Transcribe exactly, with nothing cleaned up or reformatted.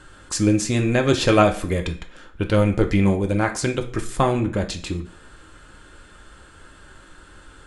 Excellency, and never shall I forget it, returned Peppino with an accent of profound gratitude.